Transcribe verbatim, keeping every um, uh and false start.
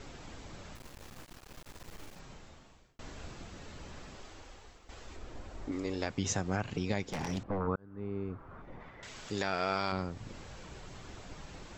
La pizza más rica que hay, po, weón. La...